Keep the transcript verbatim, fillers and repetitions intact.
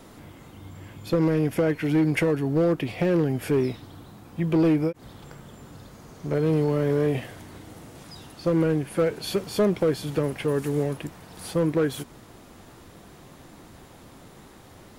Some manufacturers even charge a warranty handling fee. You believe that? But anyway, they some manufa some places don't charge a warranty. Some places.